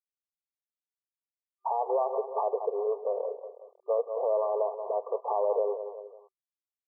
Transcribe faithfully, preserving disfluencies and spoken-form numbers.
Avion decided to move in. North Carolina Metropolitan